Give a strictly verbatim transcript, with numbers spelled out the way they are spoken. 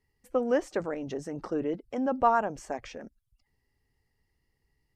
The list of ranges included in the bottom section.